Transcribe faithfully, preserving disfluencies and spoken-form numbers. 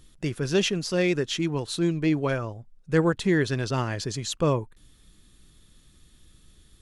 The physicians say that she will soon be well." There were tears in his eyes as he spoke.